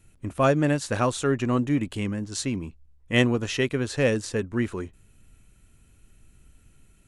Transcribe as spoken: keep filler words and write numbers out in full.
In five minutes the house surgeon on duty came in to see me, and with a shake of his head said briefly,